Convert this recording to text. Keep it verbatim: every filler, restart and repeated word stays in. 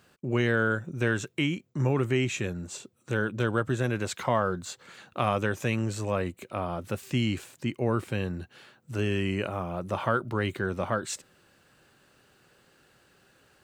where there's eight motivations. They're they're represented as cards. Uh, they're things like uh, the thief, the orphan, the uh, the heartbreaker, the heart. St-